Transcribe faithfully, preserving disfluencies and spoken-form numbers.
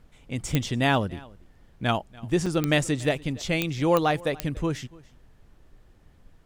intentionality. Now, this is a message that can change your life, that can push